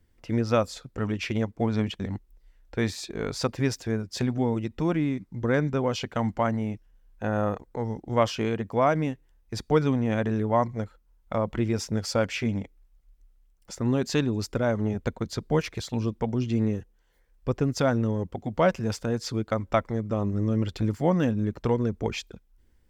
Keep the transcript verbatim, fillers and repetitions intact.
оптимизацию, привлечение пользователей. То есть соответствие целевой аудитории, бренда вашей компании, вашей рекламе, использование релевантных приветственных сообщений. Основной целью выстраивания такой цепочки служит побуждение потенциального покупателя оставить свои контактные данные, номер телефона или электронной почты.